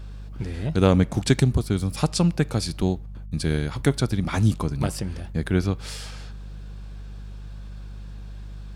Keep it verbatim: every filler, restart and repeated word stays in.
네. 그다음에 국제 캠퍼스에서는 사 점대까지도 이제 합격자들이 많이 있거든요. 맞습니다. 예, 그래서